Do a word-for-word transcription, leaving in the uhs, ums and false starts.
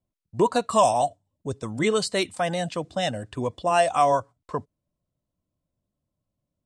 Book a call with the Real Estate Financial Planner to apply our